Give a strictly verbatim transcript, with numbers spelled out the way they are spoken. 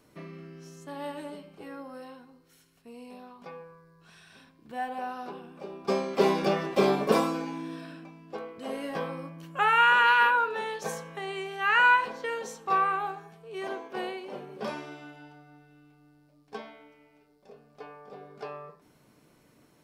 Say you will feel better. Do you promise me? I just want you to be.